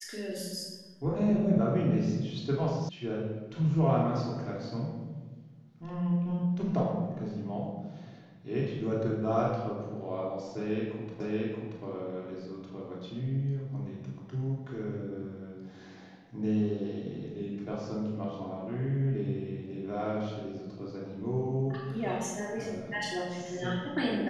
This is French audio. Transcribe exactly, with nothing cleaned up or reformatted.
Parce que c- Ouais, ouais, bah oui, mais c'est- justement, si tu as toujours la main sur le klaxon, tout le temps, quasiment, et tu dois te battre pour avancer contre, contre euh, les autres voitures, contre les tuk-tuk, euh, les, les personnes qui marchent dans la rue, les, les vaches et les autres animaux. oui, alors ça, oui, c'est une euh, vache, alors tu peux rien c'est faire.